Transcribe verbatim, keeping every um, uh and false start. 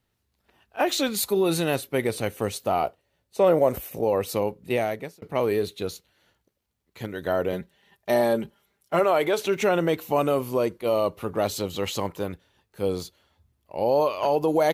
Actually, the school isn't as big as I first thought. It's only one floor, so yeah, I guess it probably is just kindergarten. And I don't know, I guess they're trying to make fun of like uh, progressives or something, because all all the wacky